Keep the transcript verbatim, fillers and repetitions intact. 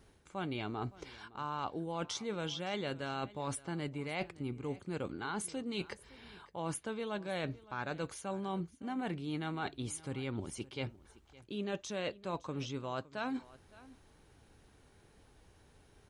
simfonijama, a uočljiva želja da postane direktni Brucknerov naslednik ostavila ga je, paradoksalno, na marginama istorije muzike. Inače, tokom života